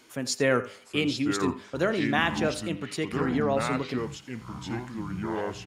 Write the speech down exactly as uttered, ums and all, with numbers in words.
offense there in Houston. Are there any matchups in particular you're also looking? Matchups in particular you're also